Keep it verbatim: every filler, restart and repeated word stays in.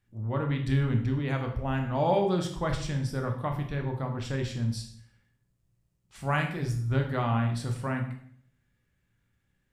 What do we do, and do we have a plan? And all those questions that are coffee table conversations. Frank is the guy. So Frank